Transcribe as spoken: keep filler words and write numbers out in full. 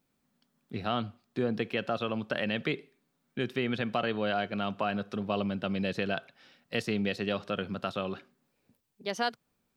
Ihan työntekijätasolla, mutta enempi nyt viimeisen parin vuoden aikana on painottunut valmentaminen siellä esimies- ja johtoryhmätasolla. Ja sä oot